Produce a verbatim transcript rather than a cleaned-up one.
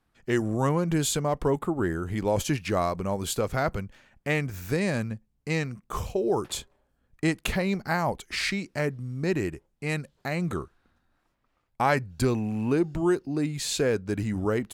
It ruined his semi-pro career. He lost his job and all this stuff happened. And then in court, it came out. She admitted in anger, I deliberately said that he raped